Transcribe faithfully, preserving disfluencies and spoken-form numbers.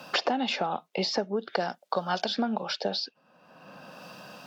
No obstant això, és sabut que, com altres mangostes,